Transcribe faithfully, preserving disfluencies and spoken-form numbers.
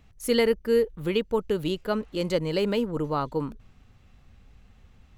சிலருக்கு விழிப்பொட்டு வீக்கம் என்ற நிலைமை உருவாகும்.